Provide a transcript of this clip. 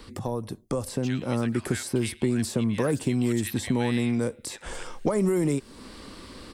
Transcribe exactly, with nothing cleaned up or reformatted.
pod button um, because there's been some breaking news this morning that Wayne Rooney